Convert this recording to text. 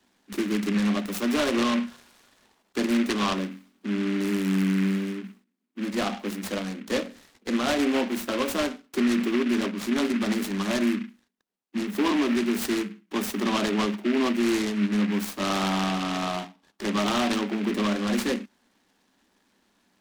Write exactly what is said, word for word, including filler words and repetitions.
mi hanno fatto assaggiare, però per niente male. Mm, mi piacque sinceramente, e magari mo questa cosa che mi hai detto della cucina libanese, magari mi informo e vedo se posso trovare qualcuno che me lo possa preparare o comunque trovare una ricetta.